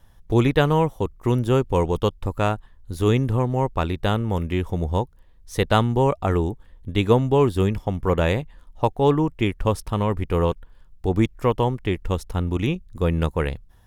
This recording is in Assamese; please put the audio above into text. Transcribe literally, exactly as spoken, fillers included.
পলিতানৰ শত্ৰুঞ্জয় পৰ্বতত থকা জৈন ধৰ্মৰ পালিতান মন্দিৰসমূহক শ্বেতাম্বৰ আৰু দিগম্বৰ জৈন সম্প্ৰদায়ে সকলো তীৰ্থস্থানৰ ভিতৰত পবিত্ৰতম তীৰ্থস্থান বুলি গণ্য কৰে।